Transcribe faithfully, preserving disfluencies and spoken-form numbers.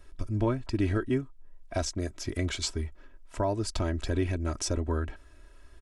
"Button Boy, did he hurt you?" asked Nancy anxiously, for all this time Teddy had not said a word.